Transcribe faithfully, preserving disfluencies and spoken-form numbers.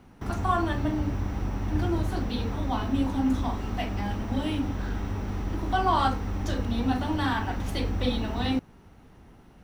ก็ตอนนั้นมันมันก็รู้สึกดีเพราะว่ามีคนขอแต่งงานเว้ยกูก็รอจุดนี้มาตั้งนานอ่ะสิบปีนะเว้ย